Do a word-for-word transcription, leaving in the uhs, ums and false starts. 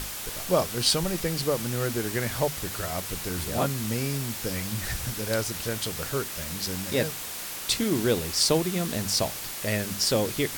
Well, there's so many things about manure that are going to help the crop, but there's yep. one main thing that has the potential to hurt things. And yeah, and two really, sodium and salt. And so here,